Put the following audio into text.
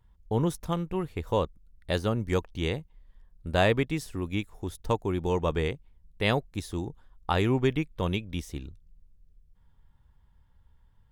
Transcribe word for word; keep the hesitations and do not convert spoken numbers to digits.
অনুষ্ঠানটোৰ শেষত এজন ব্যক্তিয়ে ডায়েবেটিচ ৰোগীক সুস্থ কৰিবৰ বাবে তেওঁক কিছু আয়ুৰ্বেদিক টনিক দিছিল।